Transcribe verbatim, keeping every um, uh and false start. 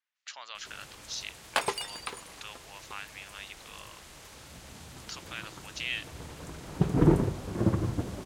创造出来的东西，比如说德国发明了一个特快的火箭。